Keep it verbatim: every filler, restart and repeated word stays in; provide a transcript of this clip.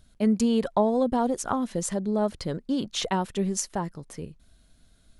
Indeed, all about its office had loved him, each after his faculty.